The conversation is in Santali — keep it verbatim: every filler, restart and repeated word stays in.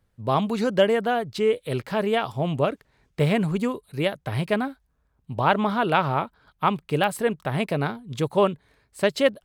ᱵᱟᱢ ᱵᱩᱡᱷᱟᱹᱣ ᱫᱟᱲᱮᱭᱟᱫᱟ ᱡᱮ ᱮᱞᱠᱷᱟ ᱨᱮᱭᱟᱜ ᱦᱳᱢᱳᱣᱟᱨᱠ ᱛᱮᱦᱮᱧ ᱦᱩᱭᱩᱜ ᱨᱮᱭᱟᱜ ᱛᱟᱦᱮᱸ ᱠᱟᱱᱟ ? ᱵᱟᱨ ᱢᱟᱦᱟ ᱞᱟᱦᱟ ᱟᱢ ᱠᱮᱞᱟᱥ ᱨᱮᱢ ᱛᱟᱦᱮᱸ ᱠᱟᱱᱟ ᱡᱚᱠᱷᱚᱱ ᱥᱟᱪᱮᱫ